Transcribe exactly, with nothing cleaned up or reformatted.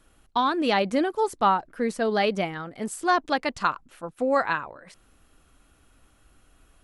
On the identical spot, Crusoe lay down and slept like a top for four hours.